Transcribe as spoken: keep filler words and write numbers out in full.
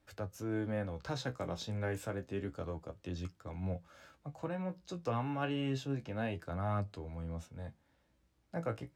ふたつめの他者から信頼されているかどうかっていう実感も、まあ、これもちょっとあんまり正直ないかなと思いますね。なんか結